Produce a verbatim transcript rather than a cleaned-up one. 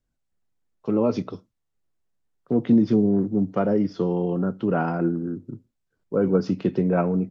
con lo básico. Como quien dice un, un paraíso natural o algo así que tenga única